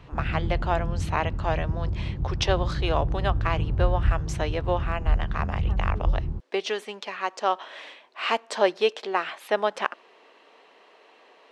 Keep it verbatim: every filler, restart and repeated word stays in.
محل کارمون، سر کارمون، کوچه و خیابون و غریبه و همسایه و هر ننه قمری در واقع. به جز این که حتی حتی یک لحظه ما